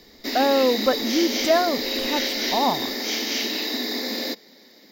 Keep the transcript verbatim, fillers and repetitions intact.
Oh, but you don't catch on.